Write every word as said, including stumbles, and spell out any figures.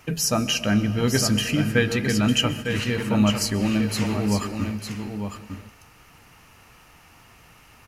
Rippsandsteingebirge sind vielfältige landschaftliche Formationen zu beobachten.